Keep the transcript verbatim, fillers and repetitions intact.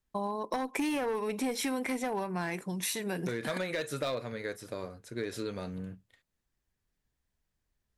哦哦，可以啊，我明天去问看一下我的马来同事们。对，他们应该知道，他们应该知道的，这个也是蛮